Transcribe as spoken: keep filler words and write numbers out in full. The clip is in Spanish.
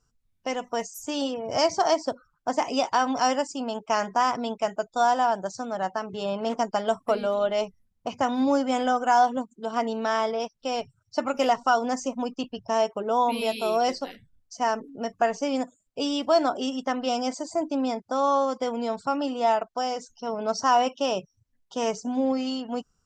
Pero pues sí, eso, eso. O sea, y a- ahora sí me encanta, me encanta toda la banda sonora también, me encantan los Sí, colores, están muy bien logrados los, los animales, que, o sea, porque la fauna sí es muy típica de Colombia, todo sí, eso. O total. sea, me parece bien. Y bueno, y, y también ese sentimiento de unión familiar, pues, que uno sabe que, que es muy, muy